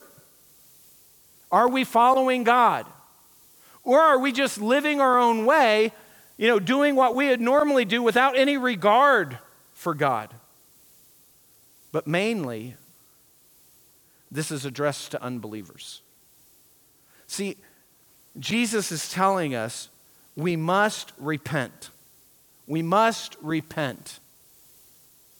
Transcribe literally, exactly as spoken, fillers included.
Are we following God? Or are we just living our own way, you know, doing what we would normally do without any regard for God? But mainly, this is addressed to unbelievers. See, Jesus is telling us we must repent. We must repent.